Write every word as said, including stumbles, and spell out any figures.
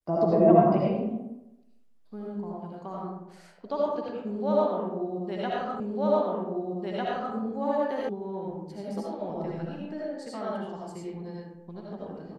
나도 몇 명 안 되겠니? 그러니까 약간 고등학교 때 좀 공부하느라고 근데 약간 공부하느라고 근데 약간 공부할 때도 재밌었던 것 같아요. 약간 힘든 시간을 좀 같이 보내, 보냈다고 해야 되나?